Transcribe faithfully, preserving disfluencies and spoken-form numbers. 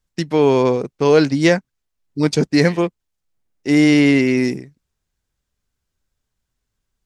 tipo todo el día, mucho tiempo. Y